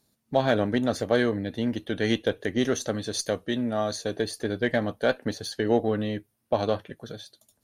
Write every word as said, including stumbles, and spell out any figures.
Vahel on pinnase vajumine tingitud ehitajate kiirustamisest ja pinnasetestide tegemata jätmisest või koguni pahatahtlikkusest.